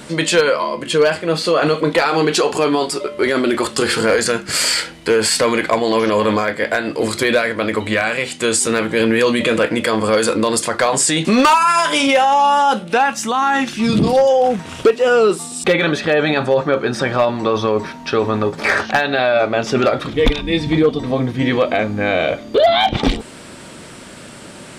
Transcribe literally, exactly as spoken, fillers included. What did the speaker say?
een beetje, oh, een beetje werken of zo. En ook mijn kamer een beetje opruimen, want we gaan binnenkort terug verhuizen. Dus dat moet ik allemaal nog in orde maken. En over twee dagen ben ik ook jarig, dus dan heb ik weer een heel weekend dat ik niet kan verhuizen. En dan is het vakantie. Maria, that's life, you know, bitches. Kijk in de beschrijving en volg mij op Instagram, dat is ook chill vinden ook. En uh, mensen, bedankt voor het kijken naar deze video. Tot de volgende video en uh...